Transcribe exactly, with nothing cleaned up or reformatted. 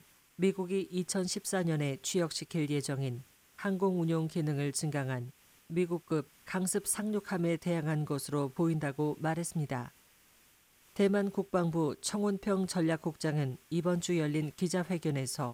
미국이 이천십사 년에 취역시킬 예정인 항공운용 기능을 증강한 미국급 강습 상륙함에 대항한 것으로 보인다고 말했습니다. 대만 국방부 청운평 전략국장은 이번 주 열린 기자회견에서